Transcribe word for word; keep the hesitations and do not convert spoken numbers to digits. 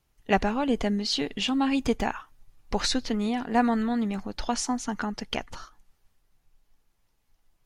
La parole est à Monsieur Jean-Marie Tétart, pour soutenir l'amendement numéro trois cent cinquante-quatre.